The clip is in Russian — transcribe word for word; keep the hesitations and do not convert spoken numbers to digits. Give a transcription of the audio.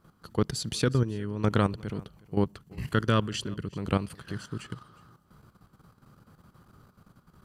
какое-то собеседование, его на грант берут. Вот когда обычно берут на грант, в каких случаях?